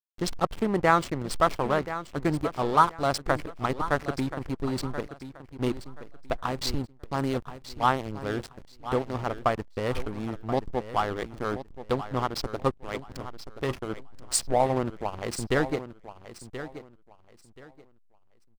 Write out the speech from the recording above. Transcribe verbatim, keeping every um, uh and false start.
just upstream and downstream of the special regs are going to get a lot less pressure. Might the pressure be from people using bait? Maybe. But I've seen plenty of fly anglers that don't know how to fight a fish, or use multiple fly rigs, or don't know how to set the hook right, don't know how to set the fish, or swallowing flies, and they're getting flies, and they're getting flies, and they're getting